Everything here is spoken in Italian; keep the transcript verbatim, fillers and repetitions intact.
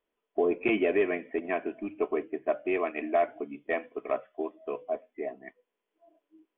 poiché gli aveva insegnato tutto quel che sapeva nell'arco di tempo trascorso assieme.